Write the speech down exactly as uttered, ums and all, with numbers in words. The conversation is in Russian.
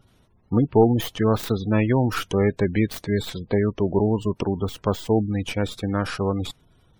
Мы полностью осознаем, что это бедствие создает угрозу трудоспособной части нашего населения.